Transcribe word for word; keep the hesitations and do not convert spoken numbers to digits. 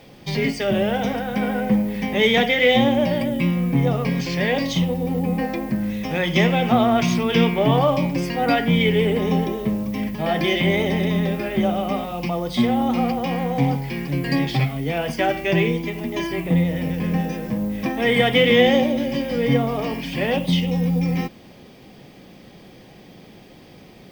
Si я деревьям шепчу, где вы нашу любовь схоронили, а деревья молчат, не решаясь открыть мне секрет. Я деревьям шепчу.